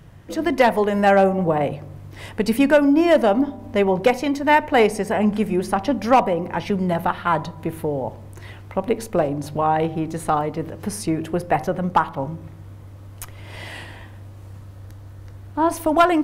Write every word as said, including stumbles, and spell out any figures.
to the devil in their own way. But if you go near them, they will get into their places and give you such a drubbing as you never had before. Probably explains why he decided that pursuit was better than battle. As for Wellington,